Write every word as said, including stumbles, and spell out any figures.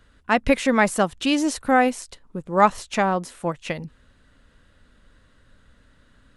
I picture myself Jesus Christ with Rothschild's fortune.